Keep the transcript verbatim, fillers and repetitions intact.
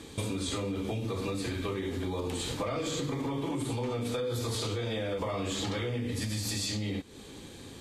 в населенных пунктах на территории Беларуси. По Барановичской прокуратуре установлено обстоятельства сожжения в Барановичском районе пятидесяти семи